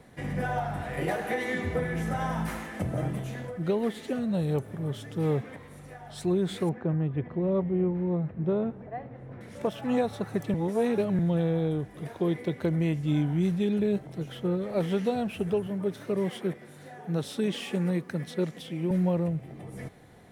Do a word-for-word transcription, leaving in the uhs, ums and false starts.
Галустяна я просто слышал, Comedy Club его, да. Посмеяться хотим. Мы в какой-то комедии видели, так что ожидаем, что должен быть хороший, насыщенный концерт с юмором.